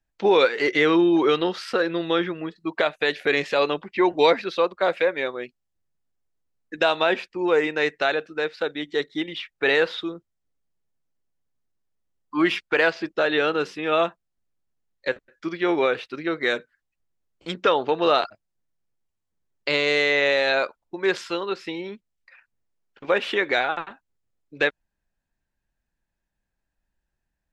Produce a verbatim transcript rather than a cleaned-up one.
Pô, e- eu, eu não, sa- não manjo muito do café diferencial, não, porque eu gosto só do café mesmo, hein? Ainda mais tu aí na Itália, tu deve saber que aquele expresso, o expresso italiano, assim, ó, é tudo que eu gosto, tudo que eu quero. Então, vamos lá. É... Começando assim, tu vai chegar, deve